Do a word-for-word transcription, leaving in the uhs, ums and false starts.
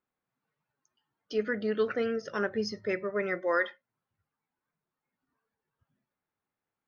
Do you ever doodle things on a piece of paper when you're bored?